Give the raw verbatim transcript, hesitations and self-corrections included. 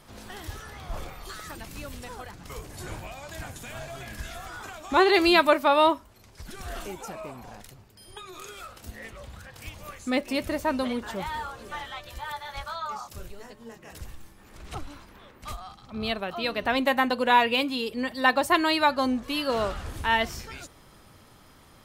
Madre mía, por favor. Échate un rato. Me estoy estresando mucho. Oh, mierda, tío, que estaba intentando curar al Genji. La cosa no iba contigo, Ash.